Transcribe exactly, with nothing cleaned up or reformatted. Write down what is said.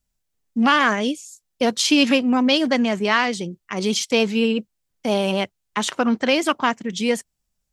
Mas eu tive, no meio da minha viagem, a gente teve, é, acho que foram três ou quatro dias